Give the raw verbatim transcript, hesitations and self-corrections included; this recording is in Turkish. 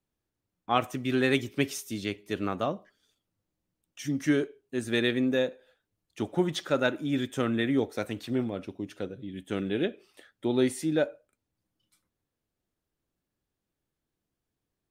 artı birlere gitmek isteyecektir Nadal. Çünkü Zverev'in de Djokovic kadar iyi returnleri yok. Zaten kimin var Djokovic kadar iyi returnleri? Dolayısıyla